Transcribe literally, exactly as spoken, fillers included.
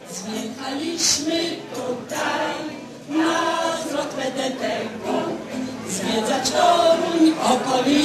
Zjechaliśmy tutaj na zwrot Medentego, zwiedzać Toruń, okolice.